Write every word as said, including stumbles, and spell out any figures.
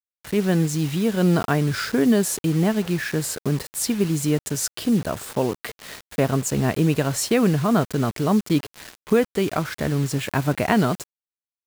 trieben sie Viren ein schönes, energisches und zivilisiertes Kindervolk. Während seiner Emigration hinter den Atlantik hat die Ausstellung sich aber geändert.